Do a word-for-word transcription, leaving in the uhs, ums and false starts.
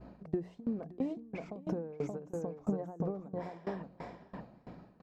de film et chanteuse. Son premier album